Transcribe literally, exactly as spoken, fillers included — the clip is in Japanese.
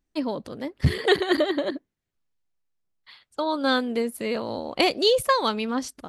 い方とね。そうなんですよ。え、兄さんは見ました？